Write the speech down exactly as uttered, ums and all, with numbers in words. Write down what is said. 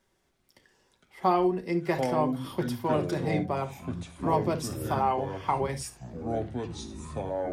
Rhawn Ungellog Chwitffordd Deheubarth, Robert Thaw Hawys. Robert Thaw